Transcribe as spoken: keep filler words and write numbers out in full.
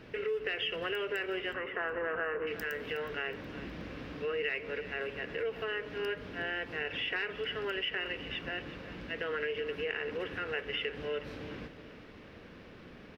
امروز در شمال آذربایجان شرقی و غربی زنجان قلب‌های رگبار پراکنده رخ خواهد داد و در شرق و شمال شرق کشور و دامنه‌های جنوبی البرز هم وزش باد